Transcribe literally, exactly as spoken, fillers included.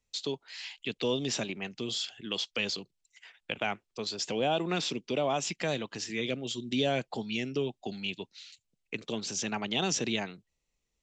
yo todos mis alimentos los peso, ¿verdad? Entonces te voy a dar una estructura básica de lo que sería, digamos, un día comiendo conmigo. Entonces, en la mañana serían